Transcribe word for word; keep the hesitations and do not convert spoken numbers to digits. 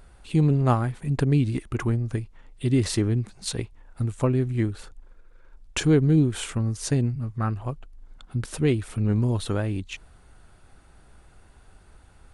human life intermediate between the idiocy of infancy and the folly of youth, two removes from the sin of manhood, and three from remorse of age.